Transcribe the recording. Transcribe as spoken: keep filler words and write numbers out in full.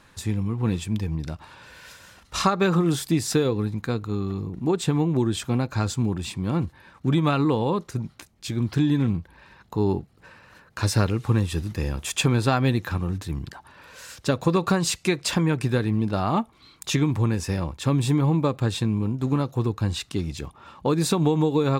이름을 보내주시면 됩니다. 팝에 흐를 수도 있어요. 그러니까 그 뭐 제목 모르시거나 가수 모르시면 우리말로 드, 지금 들리는 그 가사를 보내주셔도 돼요. 추첨해서 아메리카노를 드립니다. 자, 고독한 식객 참여 기다립니다. 지금 보내세요. 점심에 혼밥하시는 분 누구나 고독한 식객이죠. 어디서 뭐 먹어야